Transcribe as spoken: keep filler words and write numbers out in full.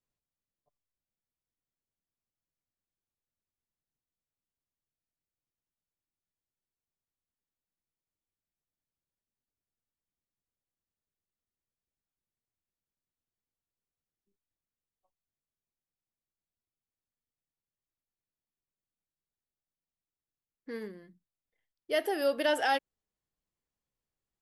Hmm. Ya tabii o biraz